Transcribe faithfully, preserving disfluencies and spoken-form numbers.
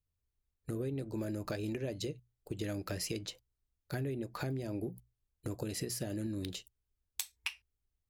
nooba oine kuguma nookahindura gye kugira ngu kasye gye, kandi oine kuhamya ngu nookoresa esaano nungi.